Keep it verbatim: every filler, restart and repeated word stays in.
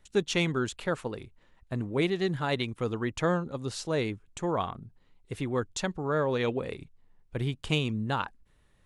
the chambers carefully and waited in hiding for the return of the slave Turan, if he were temporarily away, but he came not.